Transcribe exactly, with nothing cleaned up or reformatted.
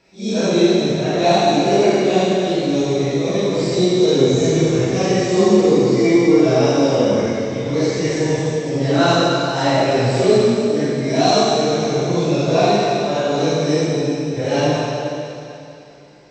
Y también destacar que cabe aclarar que el noventa y nueve por ciento de los incendios forestales son producidos por la banda laboral. Y por eso hacemos un llamado a la prevención y al cuidado de nuestros recursos naturales para poder tener un verano